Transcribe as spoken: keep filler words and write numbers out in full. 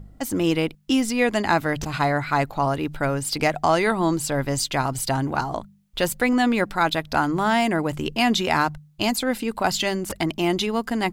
has made it easier than ever to hire high-quality pros to get all your home service jobs done well. Just bring them your project online or with the Angie app, answer a few questions, and Angie will connect